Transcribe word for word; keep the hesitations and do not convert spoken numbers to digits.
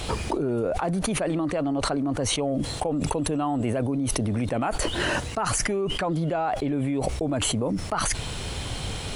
euh, additifs alimentaires dans notre alimentation contenant des agonistes du glutamate, parce que candida et levure au maximum, parce que